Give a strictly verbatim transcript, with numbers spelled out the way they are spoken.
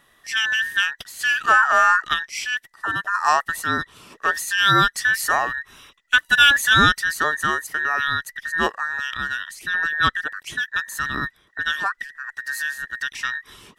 She is the C O O and Chief Clinical Officer of Zero Tucson. If the name Zero Tucson sounds familiar, it's because not only are they an extremely reputable treatment center where they help people with the diseases of addiction,